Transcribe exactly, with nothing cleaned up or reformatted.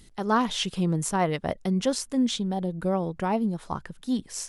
At last she came in sight of it, and just then she met a girl driving a flock of geese.